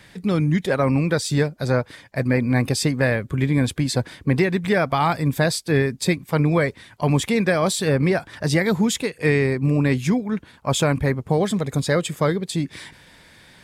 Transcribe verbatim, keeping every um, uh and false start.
Noget nyt er der jo nogen, der siger, altså, at man, man kan se, hvad politikerne spiser. Men det her, det bliver bare en fast øh, ting fra nu af. Og måske endda også øh, mere. Altså, jeg kan huske øh, Mona Juul og Søren Pape Poulsen fra Det Konservative Folkeparti.